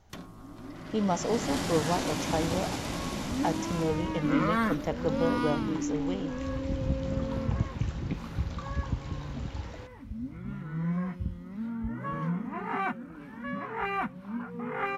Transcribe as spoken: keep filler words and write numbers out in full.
He must also provide a trivial itinerary and remain contemptible while he is away.